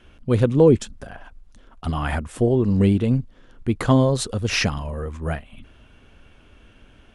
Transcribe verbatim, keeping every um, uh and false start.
We had loitered there, and I had fallen reading because of a shower of rain.